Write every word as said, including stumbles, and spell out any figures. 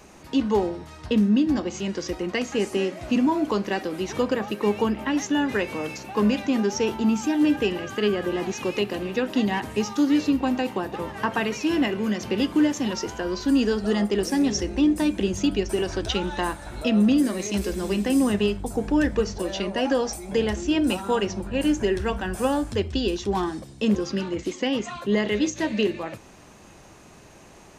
Y Bow, en mil novecientos setenta y siete, firmó un contrato discográfico con Island Records, convirtiéndose inicialmente en la estrella de la discoteca neoyorquina Studio cincuenta y cuatro. Apareció en algunas películas en los Estados Unidos durante los años setenta y principios de los ochenta. En mil novecientos noventa y nueve ocupó el puesto ochenta y dos de las cien mejores mujeres del rock and roll de V H uno. En dos mil dieciséis, la revista Billboard